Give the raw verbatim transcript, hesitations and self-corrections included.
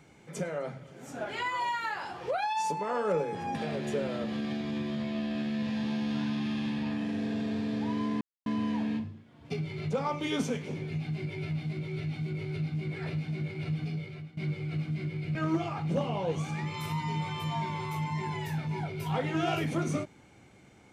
Tara. Yeah! Woo! Smurly. And, uh, Dom Music. Your rock balls. Are you ready for some?